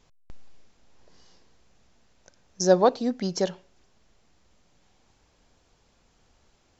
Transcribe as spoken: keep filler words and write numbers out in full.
завод юпитер